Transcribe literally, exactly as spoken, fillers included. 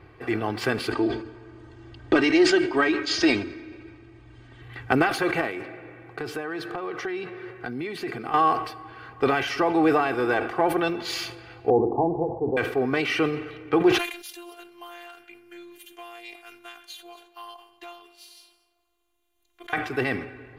Be nonsensical. But it is a great thing. And that's okay, because there is poetry and music and art that I struggle with either their provenance or the context of their formation, but which I can still admire and be moved by, and that's what art does. But back to the hymn.